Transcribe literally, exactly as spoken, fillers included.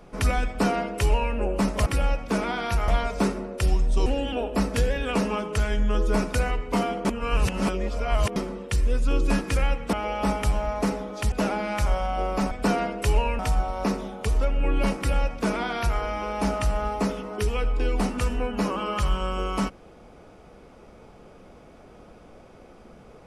Plata con un platazo, mucho humo de la mata y no se atrapa, no analizado, de eso se trata. Plata con, botamos la plata, pégate una mamá.